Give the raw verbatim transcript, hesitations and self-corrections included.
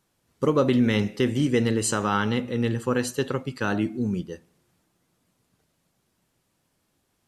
Probabilmente vive nelle savane e nelle foreste tropicali umide.